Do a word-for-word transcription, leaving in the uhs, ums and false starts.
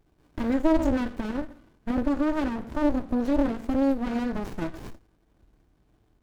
À neuf heures du matin, l'empereur alla prendre congé de la famille royale de Saxe.